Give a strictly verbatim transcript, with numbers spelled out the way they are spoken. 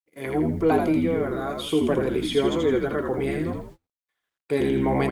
Es un platillo de verdad súper delicioso que yo te recomiendo. Que el momento